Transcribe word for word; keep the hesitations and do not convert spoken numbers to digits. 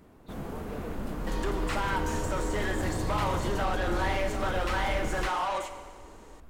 Do five, so shit is exposed. You know the lanes for the lanes and the hoes.